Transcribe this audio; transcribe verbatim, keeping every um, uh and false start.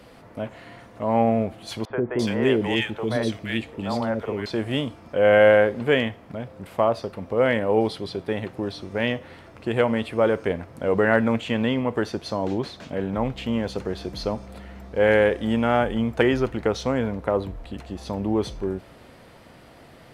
né? Então, se você tem medo, outras coisas que não é para você vir, é, venha, né? Faça a campanha, ou se você tem recurso, venha, porque realmente vale a pena. É, o Bernardo não tinha nenhuma percepção à luz, ele não tinha essa percepção, é, e na, em três aplicações, no caso que, que são duas por